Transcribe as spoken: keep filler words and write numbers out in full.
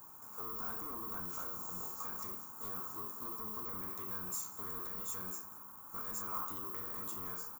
Um, I think overtime is like a normal kind of thing. You know, look, look, look at maintenance, look at the technicians, S M R T, look at the engineers.